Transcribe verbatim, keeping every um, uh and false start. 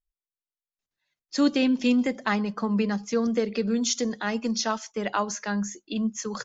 Zudem findet eine Kombination der gewünschten Eigenschaft der Ausgangsinzucht